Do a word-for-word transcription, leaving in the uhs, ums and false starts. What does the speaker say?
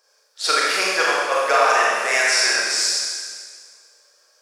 So the kingdom of God advances